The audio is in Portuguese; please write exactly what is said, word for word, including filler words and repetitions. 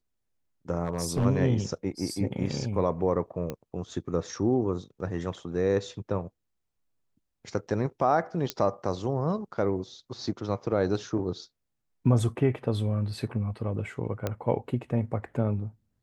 da Amazônia. e, Sim, sa- e, e- e- Isso sim. colabora com, com o ciclo das chuvas da região sudeste. Então, está tendo impacto nisso, está tá tá zoando, cara, os, os ciclos naturais das chuvas. Mas o que que tá zoando o ciclo natural da chuva, cara? Qual, o que que tá impactando?